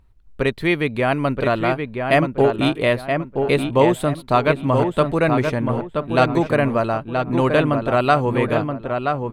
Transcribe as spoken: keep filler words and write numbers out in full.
ਪ੍ਰਿਥਵੀ ਵਿਗਿਆਨ ਮੰਤਰਾਲਾ M O E S ਇਸ ਬਹੁ ਸੰਸਥਾਗਤ ਮਹੱਤਵਪੂਰਨ ਮਿਸ਼ਨ ਨੂੰ ਲਾਗੂ ਕਰਨ ਵਾਲਾ ਨੋਡਲ ਮੰਤਰਾਲਾ ਹੋਵੇਗਾ।